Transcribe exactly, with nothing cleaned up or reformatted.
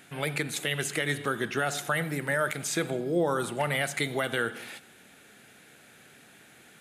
Lincoln's famous Gettysburg Address framed the American Civil War as one asking whether